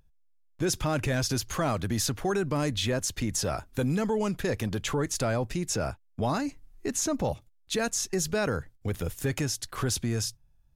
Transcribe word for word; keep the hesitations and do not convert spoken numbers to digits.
This podcast is proud to be supported by Jets Pizza, the number one pick in Detroit-style pizza. Why? It's simple. Jets is better. With the thickest, crispiest...